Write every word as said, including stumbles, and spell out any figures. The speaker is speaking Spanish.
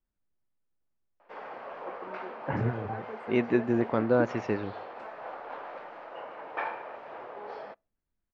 ¿Y de- desde cuándo haces eso?